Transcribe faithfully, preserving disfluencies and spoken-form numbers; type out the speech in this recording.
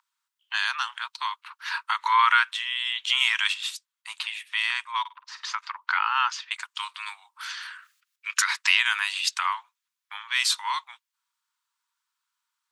É, não, já topo. Agora de dinheiro, a gente tem que ver logo se precisa trocar, se fica tudo no, em carteira, né, digital. Vamos ver isso logo?